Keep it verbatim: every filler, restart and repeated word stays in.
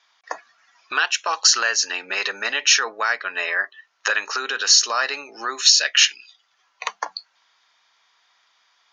Matchbox Lesney made a miniature Wagonaire that included a sliding roof section.